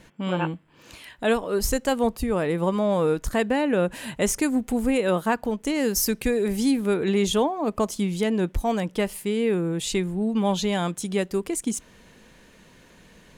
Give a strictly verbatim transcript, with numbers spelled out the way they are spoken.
Mmh. Voilà. Alors, euh, cette aventure, elle est vraiment euh, très belle. Est-ce que vous pouvez euh, raconter ce que vivent les gens quand ils viennent prendre un café euh, chez vous, manger un petit gâteau ? Qu'est-ce qui se